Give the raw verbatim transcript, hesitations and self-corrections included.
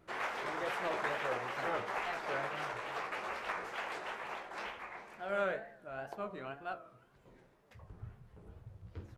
get smoke after. All right, uh, Smokey, you want to come up?